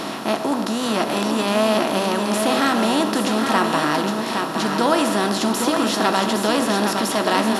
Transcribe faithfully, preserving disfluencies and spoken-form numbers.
É, o guia, ele é, é o encerramento de um trabalho de dois anos, de um ciclo de trabalho de dois anos que o Sebrae